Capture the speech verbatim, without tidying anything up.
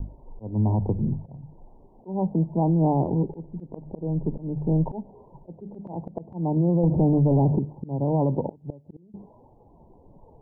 má to význam. Súhlasím s vami a určite podporujem túto myšlienku. Etika ako taká má neuveriteľne veľa tých smerov alebo odvetví.